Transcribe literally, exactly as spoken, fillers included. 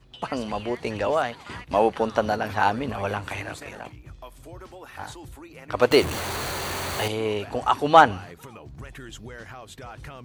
pang mabuting gawa, eh, mapupunta na lang sa amin na walang kahirap-hirap. Ha? Kapatid, eh, kung ako man,